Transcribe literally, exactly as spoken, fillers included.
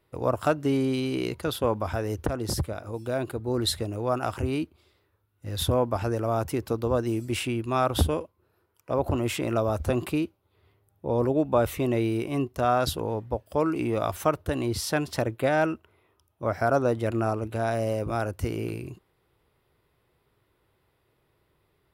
warqadii ka soo baxday taliska hoggaanka booliskana waan akhriyay ee soo baxday labaatan iyo toddobadii bishii Maarso laba kun iyo shan iyo labaatan oo lagu baafinayay intaas oo boqol iyo afartan iyo shan sargaal oo xerada jarnaalka ee maartay